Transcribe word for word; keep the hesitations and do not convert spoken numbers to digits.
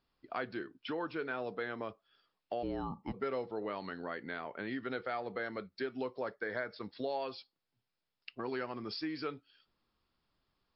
I do. Georgia and Alabama are a bit overwhelming right now. And even if Alabama did look like they had some flaws early on in the season,